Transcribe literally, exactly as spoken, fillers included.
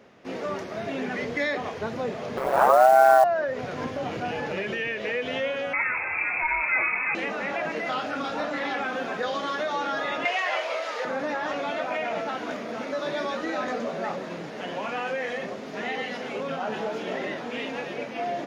ले लिए ले लिए और आ रहे